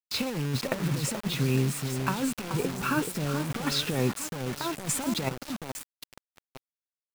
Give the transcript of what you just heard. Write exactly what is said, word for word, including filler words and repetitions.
changed over the centuries, as did impasto brushstrokes of the subject.